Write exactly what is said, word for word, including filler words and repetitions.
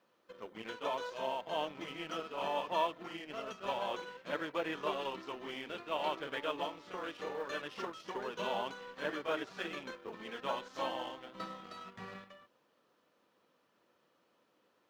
The wiener dog song, wiener dog, wiener dog. Everybody loves a wiener dog. To make a long story short and a short story long, everybody sing the wiener dog song.